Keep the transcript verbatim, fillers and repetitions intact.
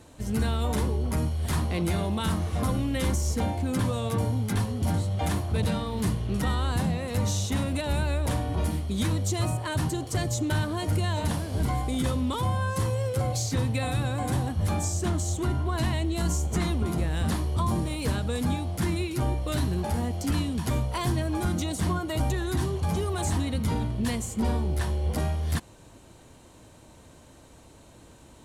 No, and you're my honeysuckle rose, but don't buy sugar. You just have to touch my girl. You're my sugar, so sweet when you're stereo. On the avenue, people look at you, and I know just what they do. You must sweet goodness, no.